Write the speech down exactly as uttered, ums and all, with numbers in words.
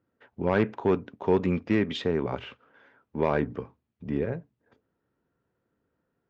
Vibe code, coding diye bir şey var. Vibe diye.